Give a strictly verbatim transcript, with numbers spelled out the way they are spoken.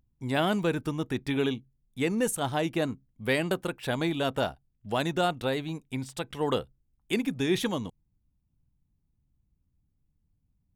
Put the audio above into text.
ഞാൻ വരുത്തുന്ന തെറ്റുകളിൽ എന്നെ സഹായിക്കാൻ വേണ്ടത്ര ക്ഷമയില്ലാത്ത വനിതാ ഡ്രൈവിംഗ് ഇൻസ്ട്രക്ടറോട് എനിക്ക് ദേഷ്യം വന്നു.